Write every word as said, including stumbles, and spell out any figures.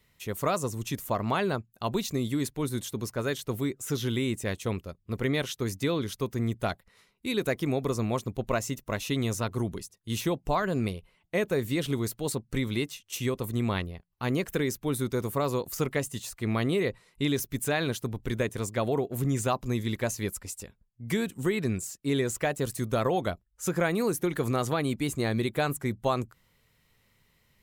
Вообще фраза звучит формально, обычно ее используют, чтобы сказать, что вы сожалеете о чем-то, например, что сделали что-то не так, или таким образом можно попросить прощения за грубость. Еще pardon me — это вежливый способ привлечь чье-то внимание, а некоторые используют эту фразу в саркастической манере или специально, чтобы придать разговору внезапной великосветскости. Good riddance или «С катертью дорога» сохранилась только в названии песни американской панк